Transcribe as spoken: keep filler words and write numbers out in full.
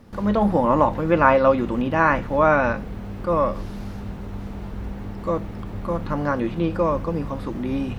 ก็ไม่ต้องห่วงแล้วหรอกไม่เป็นไรเราอยู่ตรงนี้ได้เพราะว่าก็ก็ก็ทำงานอยู่ที่นี่ก็ก็มีความสุขดี